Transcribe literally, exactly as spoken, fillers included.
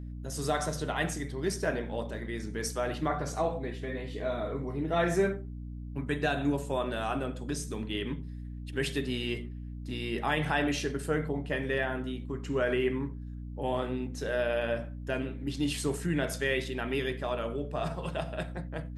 dass du sagst, dass du der einzige Tourist an dem Ort da gewesen bist, weil ich mag das auch nicht, wenn ich äh, irgendwo hinreise und bin dann nur von äh, anderen Touristen umgeben. Ich möchte die, die einheimische Bevölkerung kennenlernen, die Kultur erleben und äh, dann mich nicht so fühlen, als wäre ich in Amerika oder Europa oder